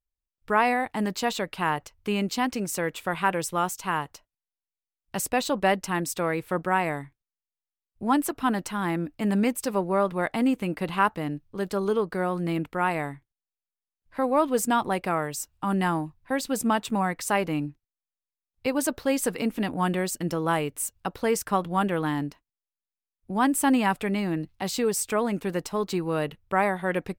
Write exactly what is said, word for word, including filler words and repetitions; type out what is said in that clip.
Briar and the Cheshire Cat, the enchanting search for Hatter's lost hat. A special bedtime story for Briar. Once upon a time, in the midst of a world where anything could happen, lived a little girl named Briar. Her world was not like ours, oh no, hers was much more exciting. It was a place of infinite wonders and delights, a place called Wonderland. One sunny afternoon, as she was strolling through the Tulgey Wood, Briar heard a peculiar